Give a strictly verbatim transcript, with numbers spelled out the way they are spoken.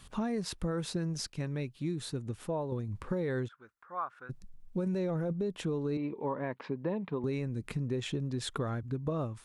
Pious persons can make use of the following prayers with profit when they are habitually or accidentally in the condition described above.